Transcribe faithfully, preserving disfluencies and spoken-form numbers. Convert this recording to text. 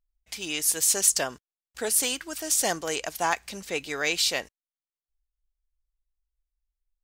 To use the system, proceed with assembly of that configuration.